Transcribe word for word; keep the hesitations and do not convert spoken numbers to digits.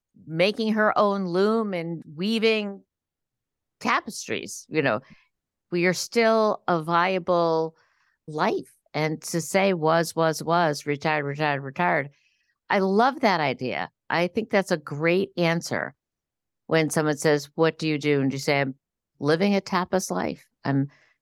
making her own loom and weaving tapestries. You know, we are still a viable life. And to say was, was, was, retired, retired, retired. I love that idea. I think that's a great answer. When someone says, what do you do? And you say, I'm living a tapas life. I'm